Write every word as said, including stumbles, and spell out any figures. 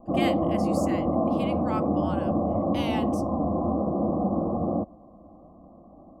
again, as you said, hitting rock bottom, and